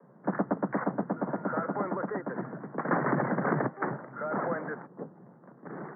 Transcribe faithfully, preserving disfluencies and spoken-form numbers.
Hardpoint located. Hardpoint is...